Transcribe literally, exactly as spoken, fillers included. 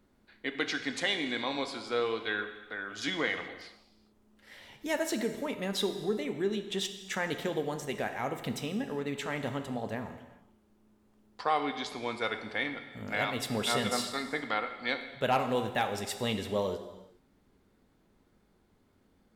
It, but you're containing them almost as though they're they're zoo animals. Yeah, that's a good point, man. So were they really just trying to kill the ones they got out of containment, or were they trying to hunt them all down? Probably just the ones out of containment. Uh, now, that makes more now sense. That I'm starting to think about it. Yep. But I don't know that that was explained as well as